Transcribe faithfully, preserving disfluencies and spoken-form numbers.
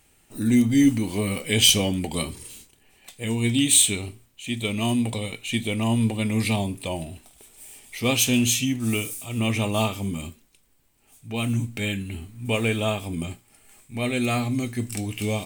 lugubre et sombre. Eurydice, si ton ombre, si ton ombre nous entend, sois sensible à nos alarmes, bois nos peines, bois les larmes, bois les larmes que pour toi